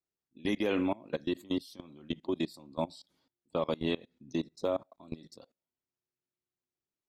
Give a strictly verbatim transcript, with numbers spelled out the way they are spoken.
Légalement, la définition de l'hypodescendance variait d'État en État.